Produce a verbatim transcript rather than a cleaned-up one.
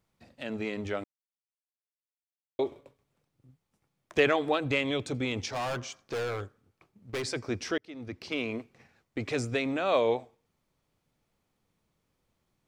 and the injunction. They don't want Daniel to be in charge. They're basically tricking the king because they know